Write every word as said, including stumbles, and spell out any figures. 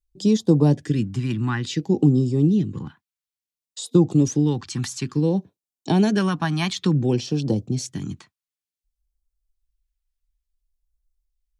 чтобы открыть дверь мальчику, у нее не было. Стукнув локтем в стекло, она дала понять, что больше ждать не станет.